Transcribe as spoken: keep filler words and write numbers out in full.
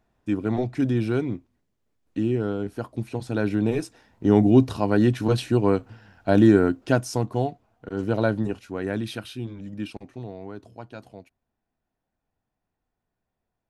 c'est vraiment que des jeunes et euh, faire confiance à la jeunesse et en gros travailler, tu vois, sur euh, aller euh, quatre cinq ans euh, vers l'avenir, tu vois, et aller chercher une Ligue des Champions dans ouais, trois quatre ans.